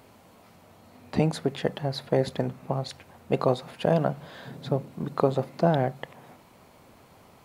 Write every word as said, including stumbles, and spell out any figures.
things which it has faced in the past because of China. So because of that,